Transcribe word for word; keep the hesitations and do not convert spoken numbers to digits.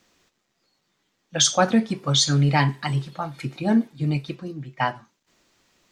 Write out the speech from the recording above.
Los cuatro equipos se unirán al equipo anfitrión y un equipo invitado.